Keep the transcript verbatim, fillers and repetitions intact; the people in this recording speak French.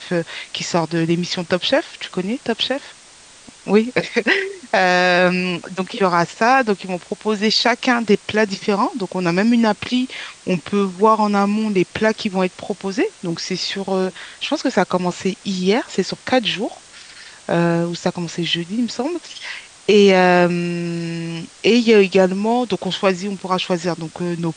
euh, qui sort de l'émission Top Chef. Tu connais Top Chef? Oui. Euh, donc il y aura ça. Donc ils vont proposer chacun des plats différents. Donc on a même une appli. On peut voir en amont les plats qui vont être proposés. Donc c'est sur. Euh, je pense que ça a commencé hier. C'est sur quatre jours. Euh, ou ça a commencé jeudi, il me semble. Et, euh, et il y a également, donc on choisit, on pourra choisir donc euh, nos